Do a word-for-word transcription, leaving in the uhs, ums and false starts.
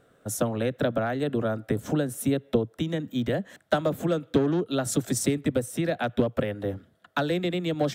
São letra braille durante fulan sia to tinan ida, tamba fulan tolu la suficiente basira a tu aprende. Além de nem